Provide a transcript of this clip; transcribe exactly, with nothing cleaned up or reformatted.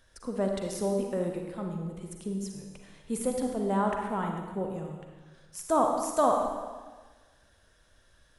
Corvetto saw the ogre coming with his kinsfolk. He set up a loud cry in the courtyard. "Stop! Stop!"